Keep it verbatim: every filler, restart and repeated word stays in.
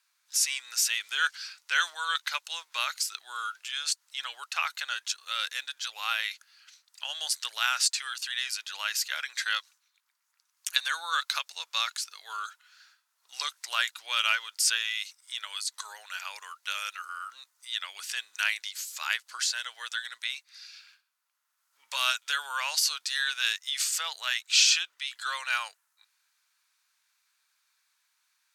seem the same. There there were a couple of bucks that were just, you know, we're talking a uh, end of July, almost the last two or three days of July scouting trip, and there were a couple of bucks that were looked like what I would say, you know, is grown out or done, or, you know, within ninety-five percent of where they're going to be. But there were also deer that you felt like should be grown out